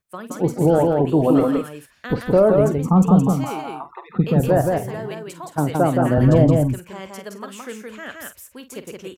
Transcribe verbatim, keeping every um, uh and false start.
och svag och dålig och stör dig, han som skickar iväg. Han använder någon